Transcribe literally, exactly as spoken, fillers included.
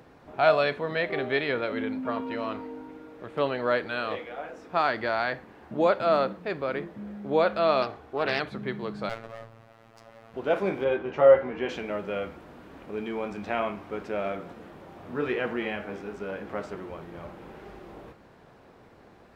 Hi Leif, we're making a video that we didn't prompt you on. We're filming right now. Hey guys. Hi guy. What, uh, hey buddy. What, uh, what amps are people excited about? Well, definitely the, the Triarch Magician are the, are the new ones in town, but uh, really every amp has, has uh, impressed everyone, you know.